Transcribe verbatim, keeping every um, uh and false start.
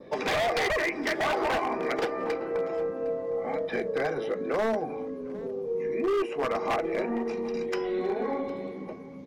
Anything to go wrong. I'll take that as a no. Jeez, what a hothead.